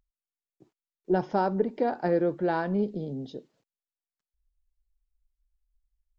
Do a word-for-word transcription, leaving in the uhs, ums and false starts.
La fabbrica aeroplani Ing.